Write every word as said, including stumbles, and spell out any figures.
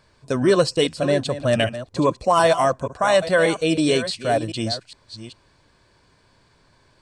the Real Estate Financial Planner, to apply our proprietary eighty-eight strategies